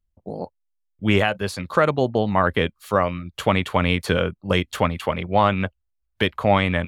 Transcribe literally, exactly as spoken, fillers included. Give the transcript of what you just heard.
we had this incredible bull market from twenty twenty to late twenty twenty-one. Bitcoin and